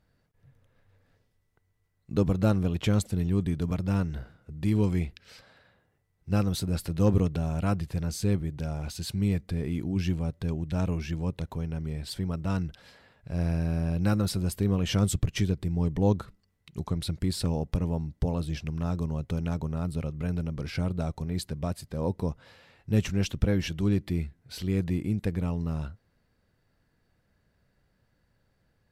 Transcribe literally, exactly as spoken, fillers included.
Dobar dan, veličanstveni ljudi, dobar dan, divovi. Nadam se da ste dobro, da radite na sebi, da se smijete i uživate u daru života koji nam je svima dan. E, nadam se da ste imali šansu pročitati moj blog u kojem sam pisao o prvom polazišnom nagonu, a to je nagon nadzora od Brendana Burcharda. Ako niste, bacite oko. Neću nešto previše duljiti, slijedi integralna